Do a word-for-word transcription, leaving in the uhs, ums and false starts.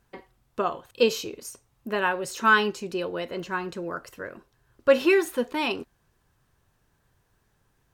both issues that I was trying to deal with and trying to work through. But here's the thing.